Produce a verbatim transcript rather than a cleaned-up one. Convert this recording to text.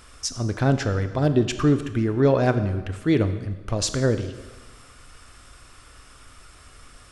On the contrary, bondage proved to be a real avenue to freedom and prosperity.